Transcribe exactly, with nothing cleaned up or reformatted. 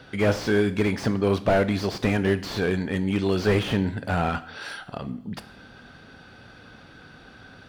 I guess uh, getting some of those biodiesel standards and, and utilization uh, um,